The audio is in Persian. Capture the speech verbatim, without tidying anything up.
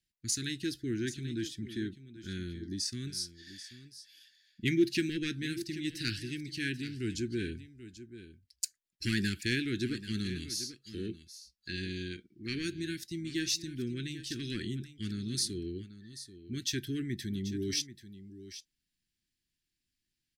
مثلا یکی از پروژه‌ای که ما داشتیم توی لیسانس این بود که ما باید میرفتیم یه تحقیقی میکردیم راجع به پاینپل، راجع به آناناس. خب و بعد میرفتیم میگشتیم دنبال این که آقا این آناناس رو ما چطور میتونیم رشد